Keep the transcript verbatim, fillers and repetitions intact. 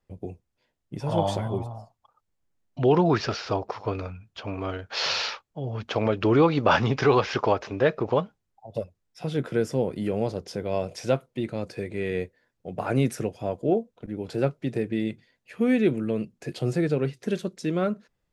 이 사실 혹시 알고 있었어? 아, 모르고 있었어, 그거는. 정말, 어, 정말 노력이 많이 들어갔을 것 같은데, 그건? 맞아. 사실 그래서 이 영화 자체가 제작비가 되게 어, 많이 들어가고, 그리고 제작비 대비 효율이 물론 대- 전 세계적으로 히트를 쳤지만